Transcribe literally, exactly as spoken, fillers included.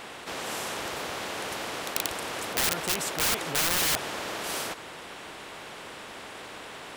Water tastes great. Where